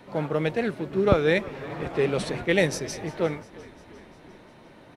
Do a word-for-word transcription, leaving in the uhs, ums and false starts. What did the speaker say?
comprometer el futuro de este, los esquelenses. Esto